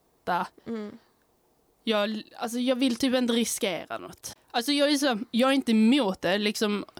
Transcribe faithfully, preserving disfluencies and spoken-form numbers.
Mm. Jag, alltså jag vill typ inte riskera något. Alltså jag är, så, jag är inte emot det. Liksom,